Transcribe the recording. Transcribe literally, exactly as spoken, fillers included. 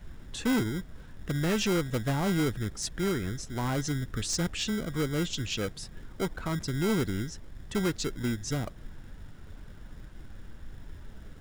Two, the measure of the value of an experience lies in the perception of relationships or continuities to which it leads up.